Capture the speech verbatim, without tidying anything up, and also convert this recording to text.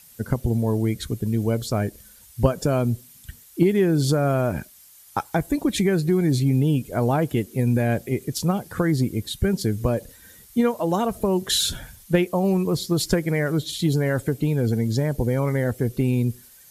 a couple of more weeks with the new website. But um, it is, uh, I think what you guys are doing is unique. I like it in that it's not crazy expensive, but, you know, a lot of folks, they own, let's let's take an A R, let's just use an A R fifteen as an example. They own an A R fifteen.